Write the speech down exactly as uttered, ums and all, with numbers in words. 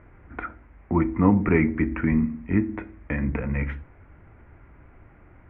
with no break between it and the next.